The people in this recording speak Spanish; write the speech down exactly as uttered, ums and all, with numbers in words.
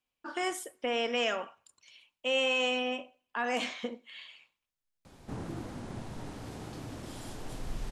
Entonces te leo. Eh, a ver.